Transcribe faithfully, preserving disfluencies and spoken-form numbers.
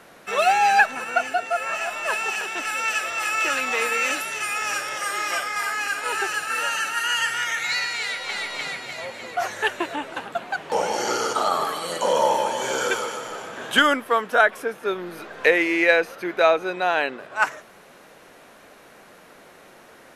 Killing babies. June from Tax Systems A E S two thousand nine.